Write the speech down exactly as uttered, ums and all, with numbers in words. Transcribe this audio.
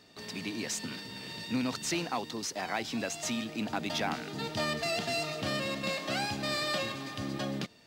Wie die ersten. Nur noch zehn Autos erreichen das Ziel in Abidjan.